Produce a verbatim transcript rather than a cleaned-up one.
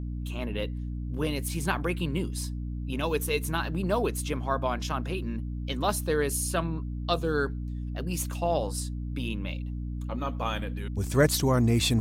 candidate when it's he's not breaking news. You know, it's it's not. We know it's Jim Harbaugh and Sean Payton unless there is some other, at least calls being made. I'm not buying it, dude. With threats to our nation